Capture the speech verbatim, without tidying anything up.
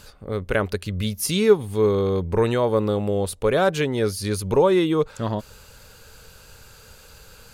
прям такі бійці в броньованому спорядженні зі зброєю. Ага.